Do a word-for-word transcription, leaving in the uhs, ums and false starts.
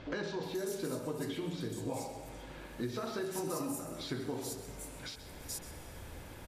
Essentiel, c'est la protection de ses droits. Et ça, c'est fondamental, c'est faux.